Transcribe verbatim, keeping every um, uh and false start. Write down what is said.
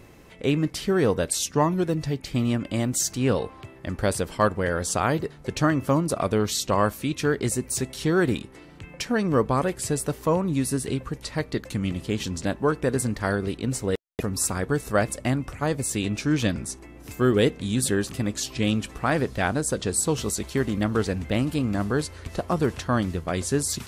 a material that's stronger than titanium and steel. Impressive hardware aside, the Turing phone's other star feature is its security. Turing Robotics says the phone uses a protected communications network that is entirely insulated from cyber threats and privacy intrusions. Through it, users can exchange private data such as social security numbers and banking numbers to other Turing devices